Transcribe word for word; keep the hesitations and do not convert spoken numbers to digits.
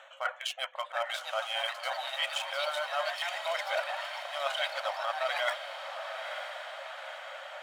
Faktycznie problem jest w stanie wyłupić nawet dzikiego ośmiornica, ponieważ rękę dał na targach.